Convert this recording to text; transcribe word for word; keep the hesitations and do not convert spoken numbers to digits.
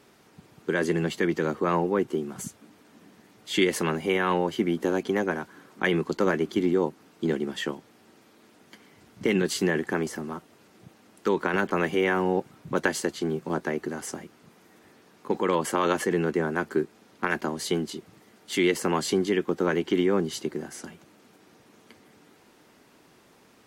ブラジルの人々が不安を覚えています。主イエス様の平安を日々いただきながら歩むことができるよう祈りましょう。天の父なる神様、どうかあなたの平安を私たちにお与えください。心を騒がせるのではなく、あなたを信じ、主イエス様を信じることができるようにしてください。